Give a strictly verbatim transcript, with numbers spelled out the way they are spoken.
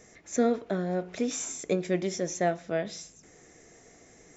So uh, please introduce yourself first.